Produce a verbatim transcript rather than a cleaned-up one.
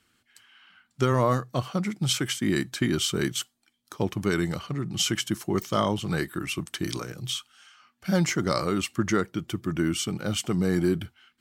There are one hundred sixty-eight tea estates cultivating one hundred sixty-four thousand acres of tea lands. Panchganga is projected to produce an estimated